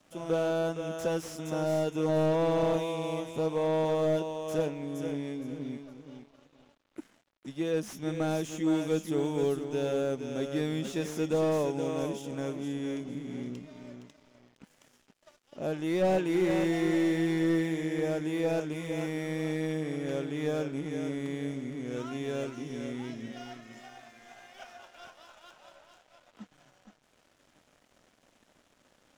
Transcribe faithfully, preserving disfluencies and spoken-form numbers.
بأن تسمع دعایی فبعدتنی. دیگه اسم معشوق تو بردم، مگه میشه صدامو نشنوی؟ علی علی علی علی علی علی علی علی.